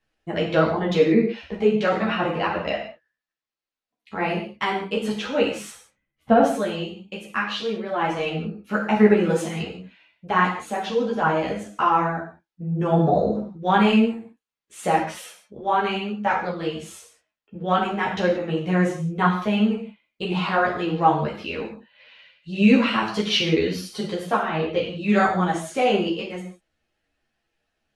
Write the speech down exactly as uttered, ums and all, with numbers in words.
that they don't want to do, but they don't know how to get out of it, right? And it's a choice. Firstly, it's actually realizing, for everybody listening, that sexual desires are normal. Wanting sex, wanting that release, wanting that dopamine, there is nothing inherently wrong with you. You have to choose to decide that you don't want to stay in this